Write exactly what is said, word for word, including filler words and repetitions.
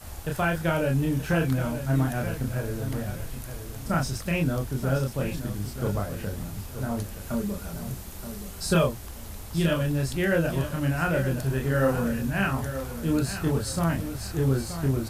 if I've got a new treadmill, I might have a competitive brand. It's not sustained though, because the other place we just go buy a treadmill. Now we, now we both have one. So, you know, in this era that we're coming out of into the era we're in now, it was it was science. It was it was